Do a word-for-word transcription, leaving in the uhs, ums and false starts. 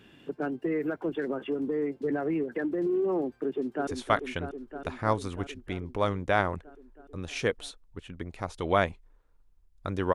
importante es la conservación de, de la vida, que han venido presentando satisfaction, the houses which had been blown down and the ships which had been cast away, and